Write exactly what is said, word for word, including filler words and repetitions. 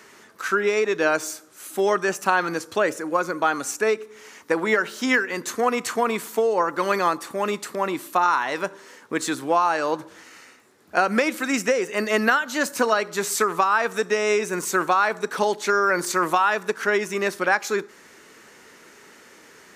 created us for this time and this place. It wasn't by mistake that we are here in twenty twenty-four, going on twenty twenty-five, which is wild, uh, made for these days. And, and not just to like just survive the days and survive the culture and survive the craziness, but actually